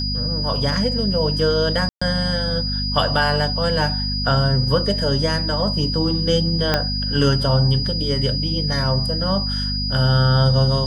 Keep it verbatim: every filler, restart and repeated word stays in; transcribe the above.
Ừ, họ giá hết luôn rồi, giờ đang ờ, hỏi bà là coi là ờ, với cái thời gian đó thì tôi nên ờ, lựa chọn những cái địa điểm đi nào cho nó ờ, gọi, gọi